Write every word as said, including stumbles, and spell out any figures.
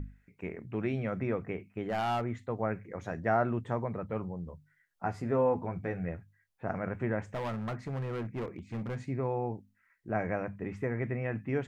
que Duriño, tío, que, que ya ha visto cualquier, o sea, ya ha luchado contra todo el mundo, ha sido contender, o sea, me refiero, ha estado al máximo nivel, tío, y siempre ha sido la característica que tenía el tío es